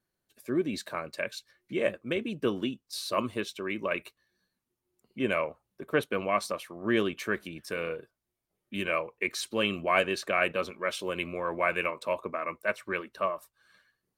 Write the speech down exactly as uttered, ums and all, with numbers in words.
through these contexts, yeah, maybe delete some history, like, you know, the Chris Benoit stuff's really tricky to, you know, explain why this guy doesn't wrestle anymore or why they don't talk about him. That's really tough.